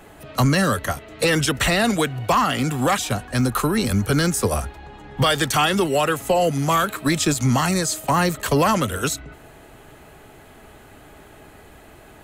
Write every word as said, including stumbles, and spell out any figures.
America, and Japan would bind Russia and the Korean Peninsula. By the time the waterfall mark reaches minus five kilometers,